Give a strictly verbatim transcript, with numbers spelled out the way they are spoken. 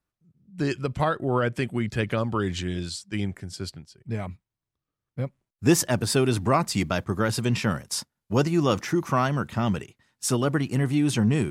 the the part where I think we take umbrage is the inconsistency. Yeah. Yep. This episode is brought to you by Progressive Insurance. Whether you love true crime or comedy, celebrity interviews or news,